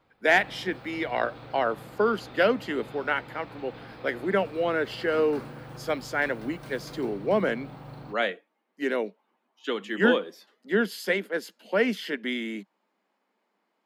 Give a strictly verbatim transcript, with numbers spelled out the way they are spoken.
That should be our, our first go-to if we're not comfortable. Like if we don't want to show some sign of weakness to a woman. Right. You know. Show it to your, your boys. Your safest place should be